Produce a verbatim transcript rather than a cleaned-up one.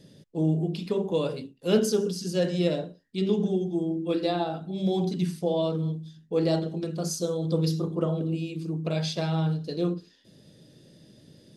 O, o que que ocorre? Antes eu precisaria ir no Google, olhar um monte de fórum, olhar documentação, talvez procurar um livro para achar, entendeu?